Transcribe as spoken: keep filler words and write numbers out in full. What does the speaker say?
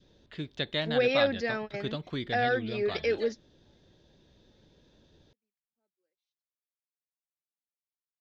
คือจะแก้นานหรือเปล่าเดี๋ยวต้องคือต้องคุยกันให้รู้เรื่องก่อน